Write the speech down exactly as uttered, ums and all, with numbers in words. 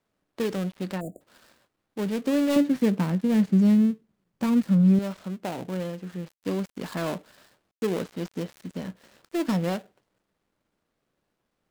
被动去盖的。我觉得都应该就是把这段时间当成一个很宝贵的就是休息还有自我学习的时间。就感觉